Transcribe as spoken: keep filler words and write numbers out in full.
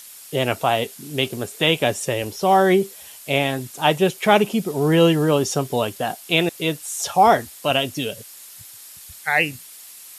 And if I make a mistake, I say I'm sorry. And I just try to keep it really, really simple like that. And it's hard, but I do it. I